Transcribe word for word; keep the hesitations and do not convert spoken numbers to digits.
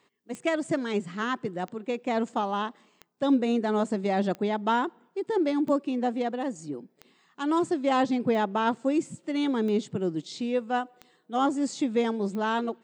Mas quero ser mais rápida, porque quero falar também da nossa viagem a Cuiabá e também um pouquinho da Via Brasil. A nossa viagem em Cuiabá foi extremamente produtiva. Nós estivemos lá no,